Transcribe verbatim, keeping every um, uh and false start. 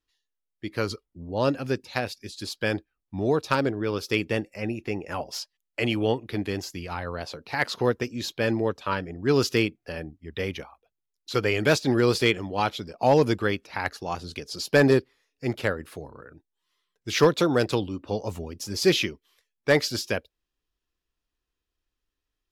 because one of the tests is to spend more time in real estate than anything else. And you won't convince the I R S or tax court that you spend more time in real estate than your day job. So they invest in real estate and watch that all of the great tax losses get suspended and carried forward. The short-term rental loophole avoids this issue, thanks to step